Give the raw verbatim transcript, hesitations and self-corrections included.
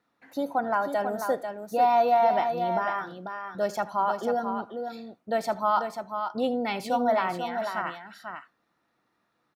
ที่คนเราจะรู้สึกแย่ๆแบบนี้บ้างโดยเฉพาะเรื่องเรื่องโดยเฉพาะโดยเฉพาะยิ่งในช่วงเวลานี้ค่ะ